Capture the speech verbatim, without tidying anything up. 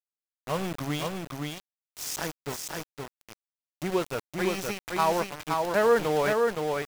hungry, hungry, psycho, psycho. He was a crazy, crazy, powerful, powerful, paranoid, paranoid.